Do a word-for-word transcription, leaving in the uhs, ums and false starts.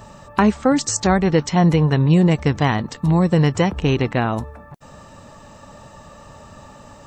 I first started attending the Munich event more than a decade ago.